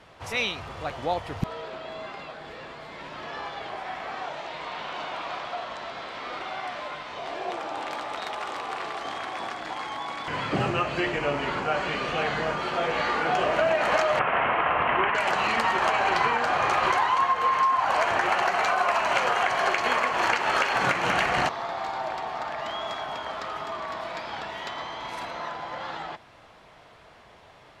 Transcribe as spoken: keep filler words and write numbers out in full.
Team like Walter. I'm not picking on you because I think the same one. We got you defending him.